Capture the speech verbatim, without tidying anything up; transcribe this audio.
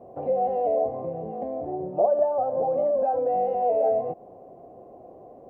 Mola wangu nisamehe.